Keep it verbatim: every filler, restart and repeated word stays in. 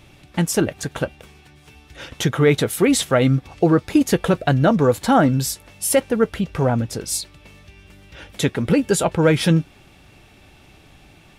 and select a clip. To create a freeze frame or repeat a clip a number of times, set the repeat parameters. To complete this operation,